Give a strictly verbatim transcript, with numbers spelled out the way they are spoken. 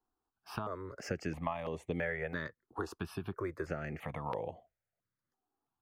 Some, such as Miles the Marionette, were specifically designed for the role.